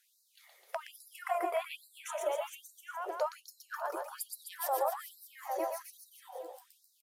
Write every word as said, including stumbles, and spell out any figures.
política, socialista, utópica, por favor.